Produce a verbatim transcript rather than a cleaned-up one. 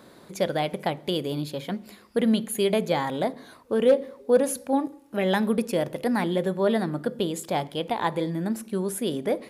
ചെറുതായിട്ട് കട്ട് ചെയ്തതിന് ശേഷം ഒരു മിക്സിയുടെ ജാറിൽ ഒരു ഒരു സ്പൂൺ വെള്ളം കൂടി ചേർത്തിട്ട് നല്ലതുപോലെ നമുക്ക് പേസ്റ്റ് ആക്കിയിട്ട് അതിൽ നിന്നും സ്ക്യൂസ് ചെയ്ത്